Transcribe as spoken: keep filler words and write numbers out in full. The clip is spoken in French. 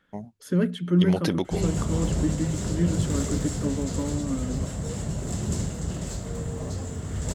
C'est vrai que tu peux le Il mettre un montait peu plus beaucoup. sur l'écran, tu peux y délister sur un côté de temps en temps, heu